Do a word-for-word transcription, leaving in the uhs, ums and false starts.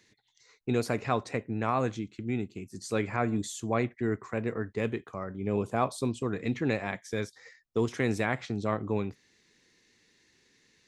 You know, it's like how technology communicates. It's like how you swipe your credit or debit card. You know, without some sort of internet access, those transactions aren't going